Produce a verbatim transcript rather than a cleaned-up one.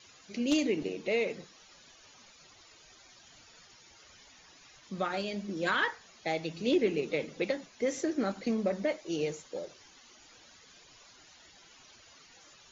related. Y and P are directly related. Beta, this is nothing but the A S curve.